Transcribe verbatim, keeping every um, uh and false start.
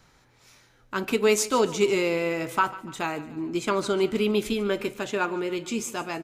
Anche questo, gi- eh, fa- cioè, diciamo, sono i primi film che faceva come regista, penso.